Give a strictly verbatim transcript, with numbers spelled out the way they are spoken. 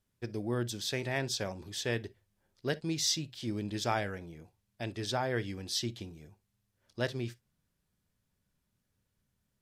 The words of Saint Anselm, who said, "Let me seek you in desiring you, and desire you in seeking you. Let me